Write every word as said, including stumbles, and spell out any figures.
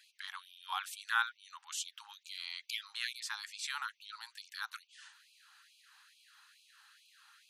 pero al final, bueno, pues sí tuvo que cambiar esa decisión actualmente el teatro.